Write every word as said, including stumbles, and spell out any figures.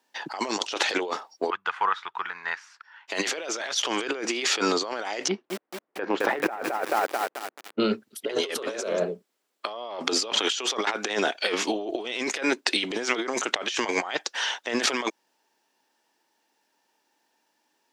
عمل ماتشات حلوه وادى فرص لكل الناس. يعني فرقه زي استون فيلا دي في النظام العادي كانت مستحيل تعدي يعني, يعني اه بالظبط مش توصل لحد هنا، وان كانت بنسبه كبيره ممكن تعديش المجموعات، لان في المجموعات